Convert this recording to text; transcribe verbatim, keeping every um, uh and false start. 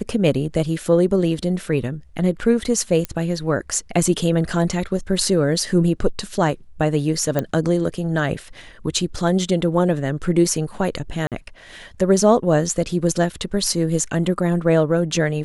the committee that he fully believed in freedom and had proved his faith by his works as he came in contact with pursuers whom he put to flight by the use of an ugly-looking knife, which he plunged into one of them, producing quite a panic. The result was that he was left to pursue his Underground Railroad journey